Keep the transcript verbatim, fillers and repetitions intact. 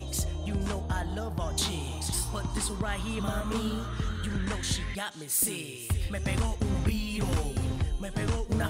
You know I love all chicks, but this one right here, mami, you know she got me sick. Me pegó un viro, me pegó una